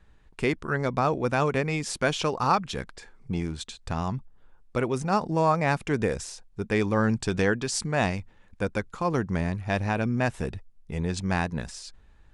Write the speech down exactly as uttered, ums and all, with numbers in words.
"Capering about without any special object," mused Tom. But it was not long after this that they learned to their dismay that the colored man had had a method in his madness.